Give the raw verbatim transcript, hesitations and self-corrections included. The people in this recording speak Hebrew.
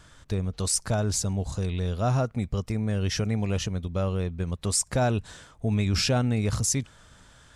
מטוס קל סמוך לרהט. מפרטים ראשונים עולה שמדובר במטוס קל ומיושן יחסית.